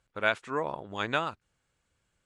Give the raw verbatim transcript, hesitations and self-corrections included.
But after all, why not?